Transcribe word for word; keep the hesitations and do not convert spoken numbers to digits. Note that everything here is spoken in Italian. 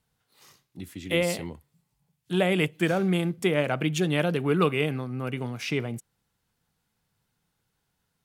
Difficilissimo. E lei letteralmente era prigioniera di quello che non, non riconosceva in